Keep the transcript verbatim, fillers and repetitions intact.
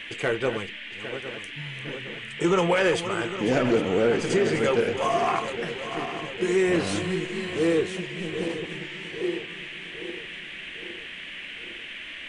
Carried on, like, you're gonna wear this, man. Yeah, I'm gonna wear it. Tears and go, fuck. This, this.